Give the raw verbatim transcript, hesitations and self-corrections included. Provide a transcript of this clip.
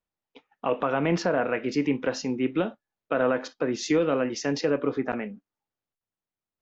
El pagament serà requisit imprescindible per a l'expedició de la llicència d'aprofitament.